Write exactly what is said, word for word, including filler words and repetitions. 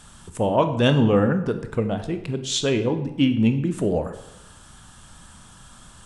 Fogg then learned that the Carnatic had sailed the evening before.